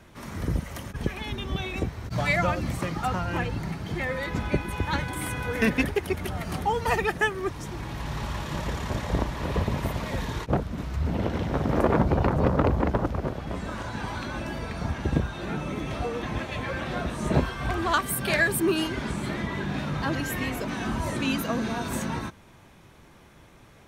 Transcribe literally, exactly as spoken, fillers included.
Put your hand in later. We're on a bike carriage in Times Square. Oh my god. Olaf scares me. At least these, these Olafs.